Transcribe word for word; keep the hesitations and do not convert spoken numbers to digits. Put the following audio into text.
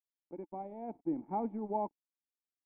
But if I ask them, how's your walk